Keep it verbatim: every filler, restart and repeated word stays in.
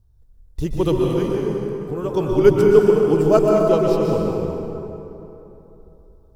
ঠিক মতো বললেই কোনো রকম ভুলের জন্য কোনো অজুহাত কিন্তু আমি শুনব না।